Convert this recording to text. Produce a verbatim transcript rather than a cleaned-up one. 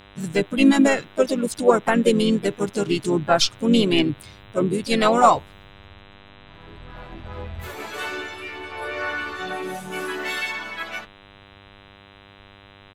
Veprimeve për të luftuar pandeminë dhe për të rritur bashkëpunimin. Përmbytje në Europë.